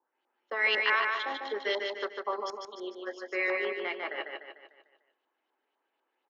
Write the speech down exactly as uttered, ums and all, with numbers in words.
The reaction to this proposed scheme was very negative.